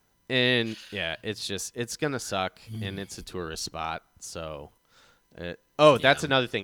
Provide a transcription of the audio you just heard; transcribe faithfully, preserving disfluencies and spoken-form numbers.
And yeah, it's just it's gonna suck, and it's a tourist spot. So, uh, oh, that's yeah. another thing.